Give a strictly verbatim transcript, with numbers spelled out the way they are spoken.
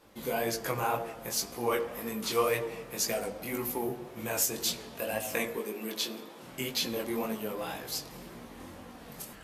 You guys come out and support and enjoy it. It's got a beautiful message that I think will enrich each and every one of your lives.